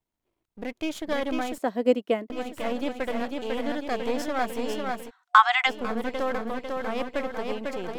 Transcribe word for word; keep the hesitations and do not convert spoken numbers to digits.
ബ്രിട്ടീഷുകാരുമായി സഹകരിക്കാൻ ധൈര്യപ്പെടുന്ന ഏതൊരു തദ്ദേശവാസിയെയും അവരുടെ കുടുംബത്തോടൊപ്പം ഭയപ്പെടുത്തുകയും ചെയ്തു.